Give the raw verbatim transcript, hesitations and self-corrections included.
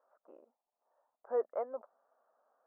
ski. Put in the